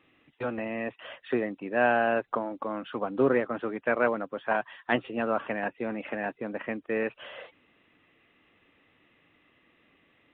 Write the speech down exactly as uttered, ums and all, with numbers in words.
su identidad, con, con su bandurria, con su guitarra, bueno, pues ha, ha enseñado a generación y generación de gentes.